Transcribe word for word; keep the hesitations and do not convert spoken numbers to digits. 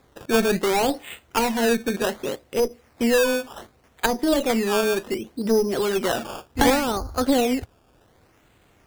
with a ball, I highly suggest it. It feels, I feel like I'm royalty doing it when I go. Wow, okay.